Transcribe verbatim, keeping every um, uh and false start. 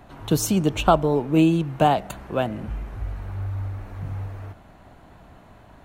to see the trouble way back when.